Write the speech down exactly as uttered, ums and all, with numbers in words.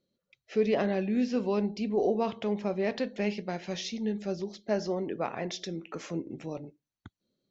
Für die Analyse wurden die Beobachtungen verwertet, welche bei verschiedenen Versuchspersonen übereinstimmend gefunden wurden.